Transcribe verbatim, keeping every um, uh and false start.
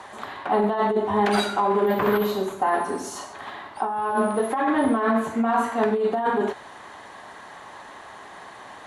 and that depends on the methylation status. Um, the fragment mass, mass can be done with